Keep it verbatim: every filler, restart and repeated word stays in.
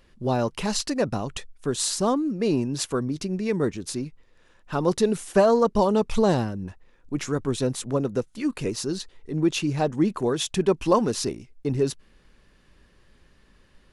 While casting about for some means for meeting the emergency, Hamilton fell upon a plan which represents one of the few cases in which he had recourse to diplomacy in his